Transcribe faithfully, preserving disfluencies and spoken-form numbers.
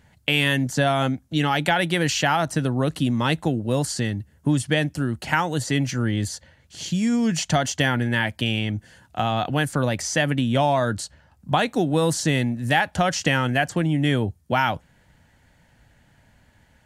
And, um, you know, I got to give a shout out to the rookie, Michael Wilson, who's been through countless injuries. Huge touchdown in that game. Uh, went for like seventy yards. Michael Wilson, that touchdown, that's when you knew, wow,